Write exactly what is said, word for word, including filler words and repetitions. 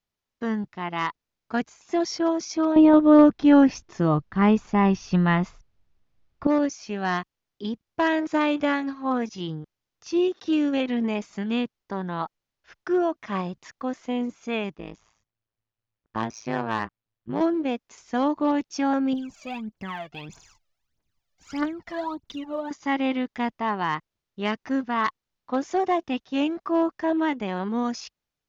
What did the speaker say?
分から骨粗しょう症予防教室を開催します。講師は一般財団法人地域ウェルネスネットの福岡悦子先生です。場所は紋別総合町民センターです。参加を希望される方は役場子育て健康課までお申し